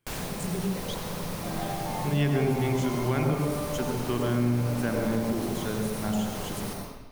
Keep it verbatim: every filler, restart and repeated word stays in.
Jeden z większych błędów, przed którym chcemy ustrzec naszych wszystkich.